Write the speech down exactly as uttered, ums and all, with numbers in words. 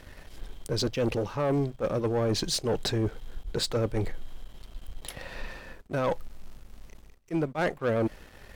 There's a gentle hum, but otherwise it's not too disturbing. Now, in the background,